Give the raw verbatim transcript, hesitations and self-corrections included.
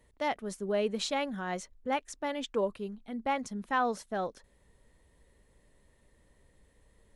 That was the way the Shanghais, Black Spanish Dorking, and Bantam fowls felt.